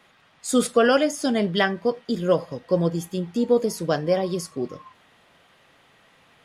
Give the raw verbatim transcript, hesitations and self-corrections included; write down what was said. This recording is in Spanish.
Sus colores son el blanco y rojo como distintivo de su bandera y escudo.